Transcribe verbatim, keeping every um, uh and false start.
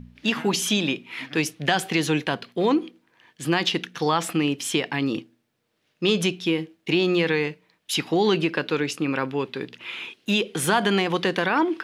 их усилий. То есть даст результат он, значит классные все они. Медики, тренеры, психологи, которые с ним работают. И заданная вот эта рамка,